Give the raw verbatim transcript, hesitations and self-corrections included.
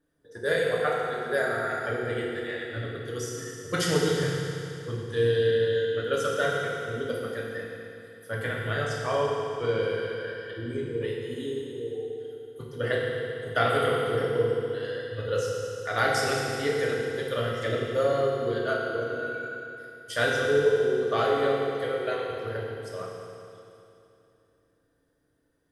ابتدائي مرحلة الابتدائي أنا حاببها جدًا يعني، إن أنا كنت بس ما كنتش موجود هنا، كنت المدرسة بتاعتي كانت موجودة في مكان تاني، فكانت معايا أصحاب حلوين ورايقين و وكنت باحب كنت على فكرة كنت باحب أروح ال المدرسة، على عكس ناس كتير كانت بتكره الكلام ده ولأ، وأنا مش عايز أروح وبتعيط والكلام لأ، أنا كنت باحبه بصراحة.